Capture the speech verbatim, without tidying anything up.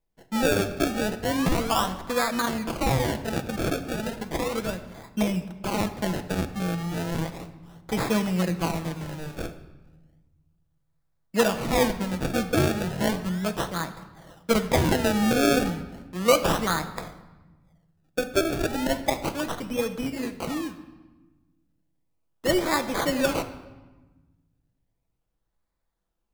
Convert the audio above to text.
They show me where to go. What a husband, a good husband looks like. What a gentleman moon looks like. That looks to be a dealer too. They had to show you